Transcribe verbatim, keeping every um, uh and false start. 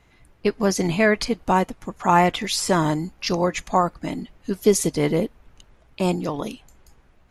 It was inherited by the proprietor's son, George Parkman, who visited it annually.